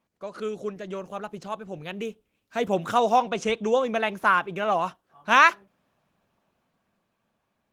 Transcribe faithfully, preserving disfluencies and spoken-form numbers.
ก็คือคุณจะโยนความรับผิดชอบให้ผมงั้นดิให้ผมเข้าห้องไปเช็คดูว่ามีแมลงสาบอีกแล้วเหรอฮะ